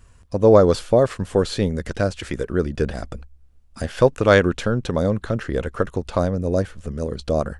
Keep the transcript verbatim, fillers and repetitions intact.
Although I was far from foreseeing the catastrophe that really did happen, I felt that I had returned to my own country at a critical time in the life of the miller's daughter.